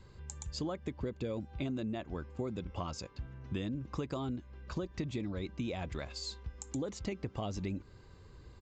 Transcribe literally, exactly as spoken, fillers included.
Select the crypto and the network for the deposit. Then click on Click to generate the address. Let's take depositing